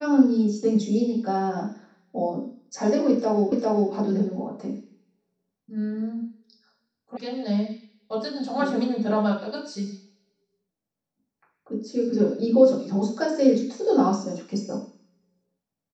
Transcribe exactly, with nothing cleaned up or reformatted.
상황이 진행 중이니까 어, 잘 되고 있다고 있다고 봐도 되는 것 같아. 음, 그렇겠네. 어쨌든 정말 음, 재밌는 드라마였다, 그치? 그치. 그래서 이거 저- 오스카 세일즈 투도 나왔으면 좋겠어.